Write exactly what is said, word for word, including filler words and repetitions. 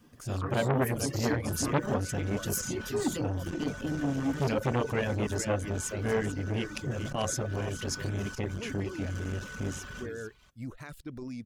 So but I remember hearing him speak one time. He just, just um, you know, if you know Graham, he just has this very unique and awesome way of just communicating truth. And he, he's where you have to believe